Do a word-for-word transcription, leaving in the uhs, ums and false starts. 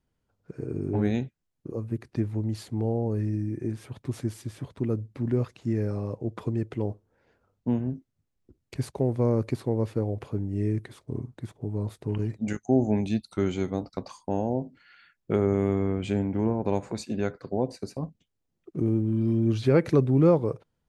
euh, Oui, avec des vomissements et, et surtout, c'est c'est surtout la douleur qui est euh, au premier plan. mhm. Qu'est-ce qu'on va, qu'est-ce qu'on va faire en premier? Qu'est-ce qu'on, qu'est-ce qu'on va instaurer? Du coup, vous me dites que j'ai vingt-quatre ans, euh, j'ai une douleur dans la fosse iliaque droite, c'est ça? Euh, je dirais que la douleur.